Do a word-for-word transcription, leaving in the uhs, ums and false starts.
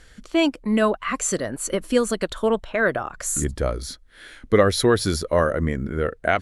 Think no accidents. It feels like a total paradox. It does. But our sources are, I mean, they're